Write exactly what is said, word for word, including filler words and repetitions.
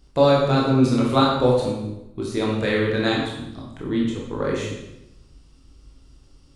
Five fathoms and a flat bottom was the unvaried announcement after each operation.